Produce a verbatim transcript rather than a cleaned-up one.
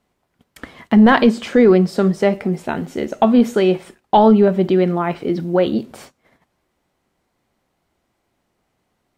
And that is true in some circumstances. Obviously, if all you ever do in life is wait,